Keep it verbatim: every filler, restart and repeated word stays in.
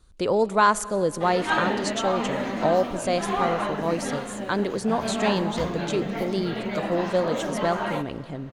The old rascal, his wife, and his children all possessed powerful voices, and it was not strange that the Duke believed the whole village was welcoming him.